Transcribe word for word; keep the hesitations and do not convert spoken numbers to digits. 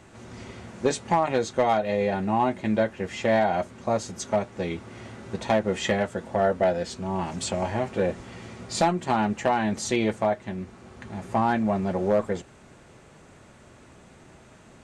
This pot has got a, a non-conductive shaft, plus it's got the, the type of shaft required by this knob. So I have to sometime try and see if I can uh, find one that'll work as